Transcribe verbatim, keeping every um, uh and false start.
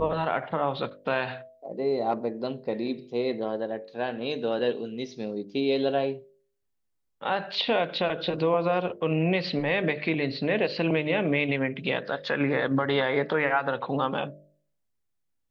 दो हज़ार अठारह हो सकता है। अरे आप एकदम करीब थे, दो हज़ार अठारह नहीं, दो हज़ार उन्नीस में हुई थी ये लड़ाई। अच्छा अच्छा अच्छा, दो हज़ार उन्नीस में बेकी लिंच ने रेसलमेनिया मेन इवेंट किया था। चलिए बढ़िया, ये तो याद रखूंगा मैं।